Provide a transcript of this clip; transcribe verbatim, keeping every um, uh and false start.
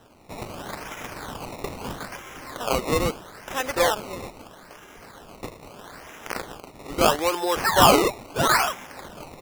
good. Time to get out of here. We got one more spot.